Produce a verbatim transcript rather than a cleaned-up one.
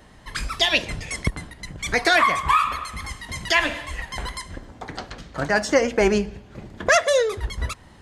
Gabby! I told you! Gabby! Go downstairs, baby.